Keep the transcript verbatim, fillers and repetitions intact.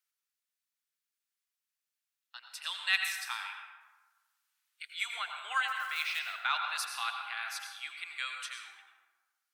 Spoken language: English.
Until next time, if you want more information about this podcast, you can go to